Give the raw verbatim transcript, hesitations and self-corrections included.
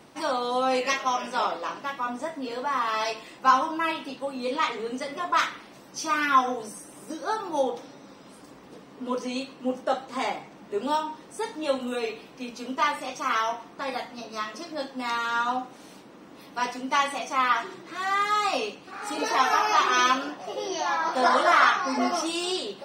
Rồi, các con giỏi lắm, các con rất nhớ bài. Và hôm nay thì cô Yến lại hướng dẫn các bạn chào giữa một một gì? Một tập thể, đúng không? Rất nhiều người thì chúng ta sẽ chào tay đặt nhẹ nhàng trước ngực nào. Và chúng ta sẽ chào hi. Xin chào các bạn. Tớ là Quỳnh Chi.